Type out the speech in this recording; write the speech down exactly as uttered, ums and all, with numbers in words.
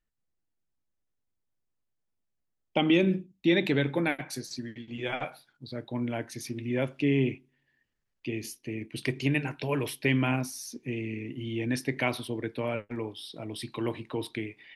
También tiene que ver con accesibilidad, o sea, con la accesibilidad que, que, este, pues que tienen a todos los temas eh, y en este caso sobre todo a los, a los psicológicos que